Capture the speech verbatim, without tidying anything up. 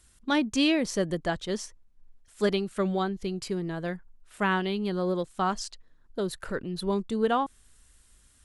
"My dear," said the Duchess, flitting from one thing to another, frowning and a little fussed, "those curtains won't do at all."